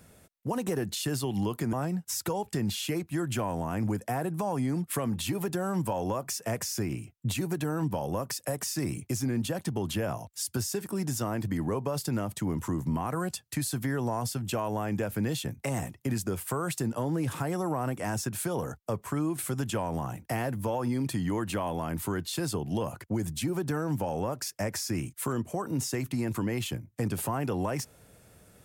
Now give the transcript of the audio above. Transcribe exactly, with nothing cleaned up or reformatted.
Want to get a chiseled look in line? Sculpt and shape your jawline with added volume from Juvederm Volux X C. Juvederm Volux X C is an injectable gel specifically designed to be robust enough to improve moderate to severe loss of jawline definition, and it is the first and only hyaluronic acid filler approved for the jawline. Add volume to your jawline for a chiseled look with Juvederm Volux X C. For important safety information and to find a licensed